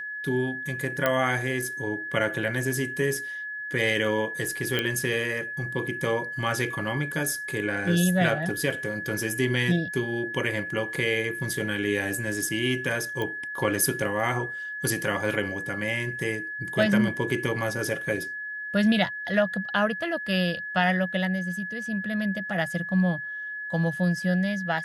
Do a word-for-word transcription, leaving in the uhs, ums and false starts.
tú en qué trabajes o para qué la necesites, pero es que suelen ser un poquito más económicas que Sí, las ¿verdad? laptops, ¿cierto? Entonces dime Sí. tú, por ejemplo, qué funcionalidades necesitas o cuál es tu trabajo o si trabajas remotamente. Pues Cuéntame un poquito más acerca de eso. Pues mira, lo que ahorita lo que para lo que la necesito es simplemente para hacer como como funciones básicas.